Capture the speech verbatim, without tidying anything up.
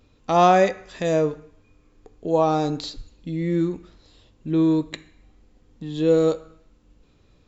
I have once you look the